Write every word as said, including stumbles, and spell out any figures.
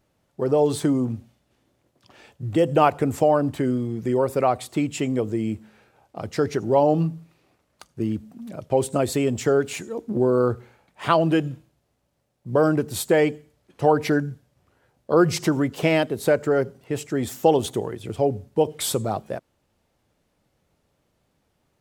were those who did not conform to the Orthodox teaching of the uh, church at Rome. The uh, post-Nicene church were hounded, burned at the stake, tortured, urged to recant, et cetera. History is full of stories. There's whole books about that.